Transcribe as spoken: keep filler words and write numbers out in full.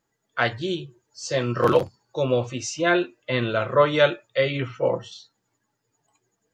Allí se enroló como oficial en la Royal Air Force.